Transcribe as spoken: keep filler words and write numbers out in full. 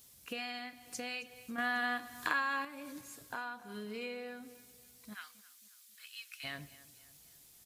Can't take my eyes off of you. No, but you can.